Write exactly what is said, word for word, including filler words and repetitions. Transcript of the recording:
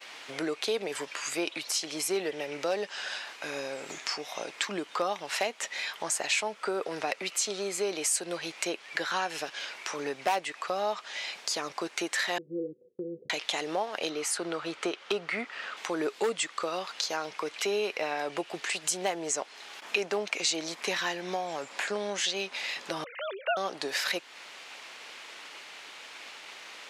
bloqué, mais vous pouvez utiliser le même bol euh, pour tout le corps en fait, en sachant qu'on va utiliser les sonorités graves pour le bas du corps, qui a un côté très, très calmant, et les sonorités aiguës pour le haut du corps, qui a un côté euh, beaucoup plus dynamisant. Et donc j'ai littéralement plongé dans un de fréquence